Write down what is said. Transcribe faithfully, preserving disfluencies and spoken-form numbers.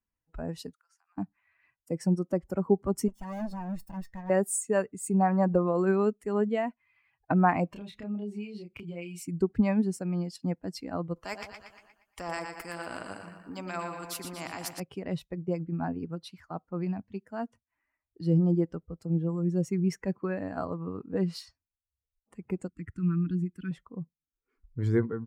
úplne všetko sama. Tak som to tak trochu pocítila, že už troška viac si, si na mňa dovolujú tí ľudia. A ma aj troška mrzí, že keď aj si dupnem, že sa mi niečo nepáči alebo tak, tak uh, nemajú voči mne až taký rešpekt, jak by mali voči chlapovi napríklad. Že hneď je to potom, že Luisa si vyskakuje, alebo vieš, takéto, tak to ma mrzí trošku. Že